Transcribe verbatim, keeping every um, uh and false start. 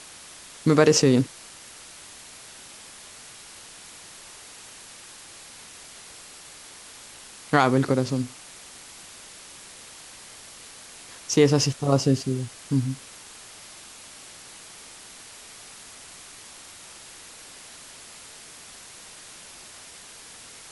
Me parece bien. Ah, el corazón. Sí, esa sí estaba sencilla. Ujú.